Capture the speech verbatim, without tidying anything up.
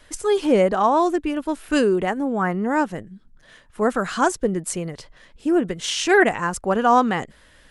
hastily hid all the beautiful food and the wine in her oven, for if her husband had seen it, he would have been sure to ask what it all meant.